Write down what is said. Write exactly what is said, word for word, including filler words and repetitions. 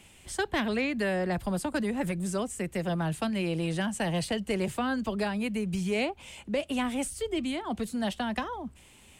Ça, parler de la promotion qu'on a eue avec vous autres, c'était vraiment le fun. Les, les gens s'arrachaient le téléphone pour gagner des billets. Bien, il en reste-tu des billets? On peut-tu en acheter encore?